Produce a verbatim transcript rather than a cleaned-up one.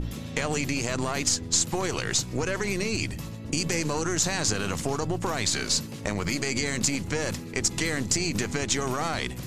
L E D headlights, spoilers, whatever you need. eBay Motors has it at affordable prices. And with eBay Guaranteed Fit, it's guaranteed to fit your ride.